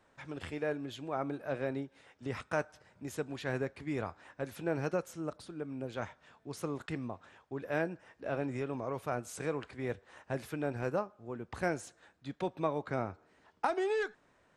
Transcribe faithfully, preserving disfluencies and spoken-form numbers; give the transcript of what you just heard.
من خلال مجموعة من الأغاني اللي حققت نسب مشاهدة كبيرة. هذا الفنان هذا تسلق سلم النجاح، وصل للقمة، والآن الأغاني ديالو معروفة عند الصغير والكبير. هذا الفنان هذا هو لو برانس دو بوب ماروكان، أمينيك.